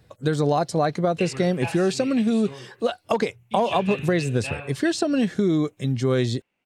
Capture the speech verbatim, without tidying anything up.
there's a lot to like about this game. If you're someone who, okay, I'll, I'll put, phrase it this way. If you're someone who enjoys